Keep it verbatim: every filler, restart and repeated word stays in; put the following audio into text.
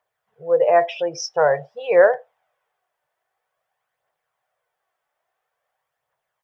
would actually start here.